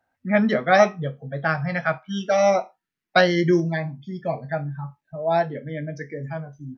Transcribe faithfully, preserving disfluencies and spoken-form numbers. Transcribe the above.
งั้นเดี๋ยวก็เดี๋ยวผมไปตามให้นะครับพี่ก็ไปดูงานของพี่ก่อนแล้วกันนะครับเพราะว่าเดี๋ยวไม่งั้นมันจะเกินห้านาที